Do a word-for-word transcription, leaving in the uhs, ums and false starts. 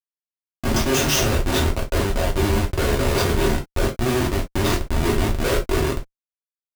Zwischenzeitlich